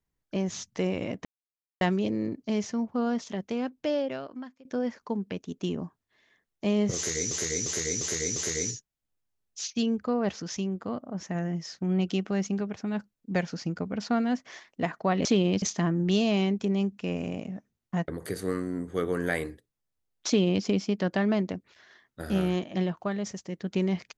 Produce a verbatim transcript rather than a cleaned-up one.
Este, también es un juego de estrategia, pero más que todo es competitivo. Es Ok, ok, ok, ok. cinco versus cinco, o sea, es un equipo de cinco personas versus cinco personas, las cuales sí, también tienen que... a- Digamos que es un juego online. Sí, sí, sí, totalmente. Ajá. Eh, en los cuales este, tú tienes